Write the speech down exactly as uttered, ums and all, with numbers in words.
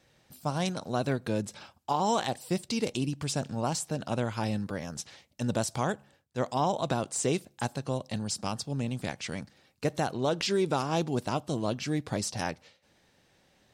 Fine leather goods, all at fifty to eighty percent less than other high-end brands. And the best part? They're all about safe, ethical, and responsible manufacturing. Get that luxury vibe without the luxury price tag.